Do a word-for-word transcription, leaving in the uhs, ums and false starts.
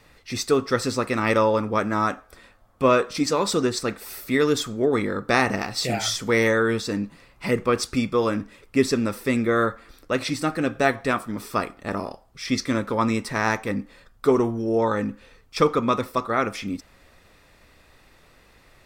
she still dresses like an idol and whatnot, but she's also this like fearless warrior, badass, yeah. who swears and headbutts people and gives them the finger. Like, she's not going to back down from a fight at all. She's going to go on the attack and go to war and choke a motherfucker out if she needs.